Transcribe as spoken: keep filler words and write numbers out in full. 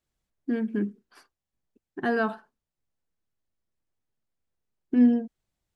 Mhm. Alors, hmm,